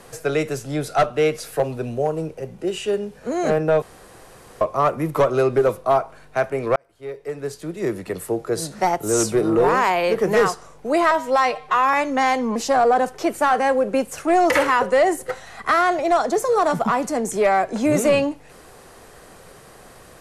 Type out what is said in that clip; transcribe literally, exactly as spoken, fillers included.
The latest news updates from the morning edition. Mm. And uh, art, we've got a little bit of art happening right here in the studio. If you can focus That's a little bit lower. Right. Look at now, this. We have like Iron Man. I'm sure a lot of kids out there would be thrilled to have this. And, you know, just a lot of items here using... Mm.